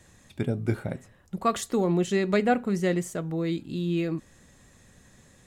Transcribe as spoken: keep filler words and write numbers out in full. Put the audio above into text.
теперь отдыхать. Ну как что, мы же байдарку взяли с собой, и